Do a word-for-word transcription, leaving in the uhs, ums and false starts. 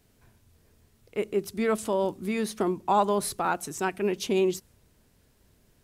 It, it's beautiful views from all those spots. It's not going to change.